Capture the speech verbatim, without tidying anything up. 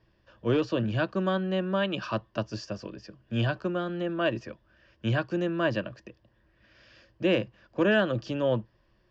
およそにひゃくまんねんまえに発達したそうですよ。にひゃくまんねんまえですよ。にひゃくねんまえじゃなくて。で、これらの機能